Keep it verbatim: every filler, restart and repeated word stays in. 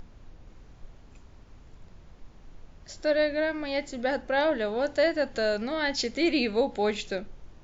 сторограмма я тебя отправлю вот этот ну а четыре его почту